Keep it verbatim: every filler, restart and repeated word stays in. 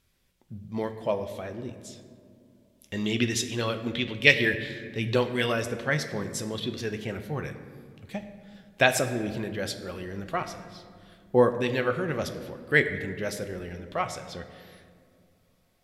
more qualified leads. And maybe this, you know what, when people get here, they don't realize the price point, so most people say they can't afford it. Okay? That's something we can address earlier in the process. Or they've never heard of us before. Great, we can address that earlier in the process. Or